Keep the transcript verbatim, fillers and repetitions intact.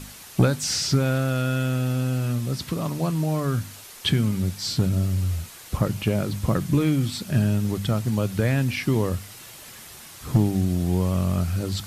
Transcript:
Let's uh, let's put on one more tune that's uh, part jazz, part blues, and we're talking about Dan Shure, who uh, has